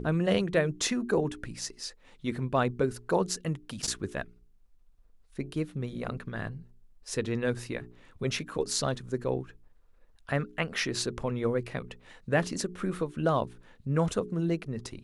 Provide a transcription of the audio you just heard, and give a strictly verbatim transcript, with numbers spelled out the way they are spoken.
I'm laying down two gold pieces. You can buy both gods and geese with them." "Forgive me, young man," said Enothea, when she caught sight of the gold. "I am anxious upon your account. That is a proof of love, not of malignity.